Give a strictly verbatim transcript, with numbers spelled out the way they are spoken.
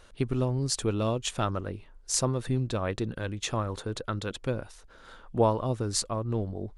He belongs to a large family, some of whom died in early childhood and at birth, while others are normal